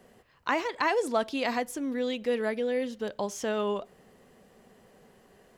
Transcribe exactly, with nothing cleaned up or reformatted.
I had I was lucky. I had some really good regulars, but also